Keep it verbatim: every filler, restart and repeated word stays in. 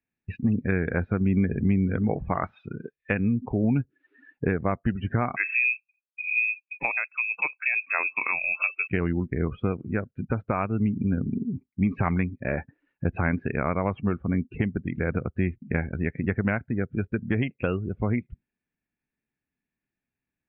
øh, altså min, min morfars anden kone øh, var bibliotekar. Gave julegave, så ja, der startede min, øh, min samling af, af tegneserier, og der var Smølferne en kæmpe del af det, og det, ja, altså jeg, jeg kan mærke det, jeg, jeg bliver helt glad, jeg får helt